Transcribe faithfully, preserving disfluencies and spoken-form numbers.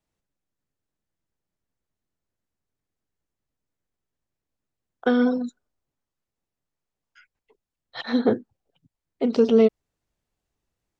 Ah, entonces le...